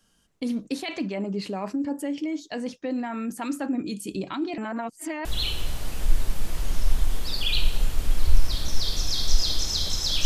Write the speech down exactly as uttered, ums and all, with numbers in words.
Ich, ich hätte gerne geschlafen tatsächlich. Also ich bin am Samstag mit dem I C E angereist.